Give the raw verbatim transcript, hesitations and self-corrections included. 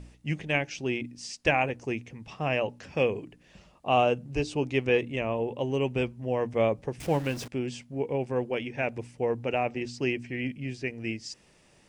you can actually statically compile code. Uh, this will give it, you know, a little bit more of a performance boost w over what you had before. But obviously, if you're using these